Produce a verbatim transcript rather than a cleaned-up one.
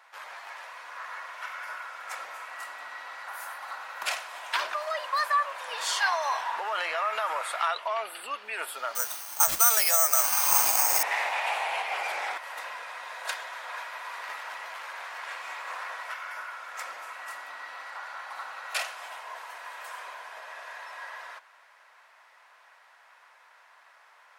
بابا نگران نباش، الان زود میرسونم، اصلا نگران نباش.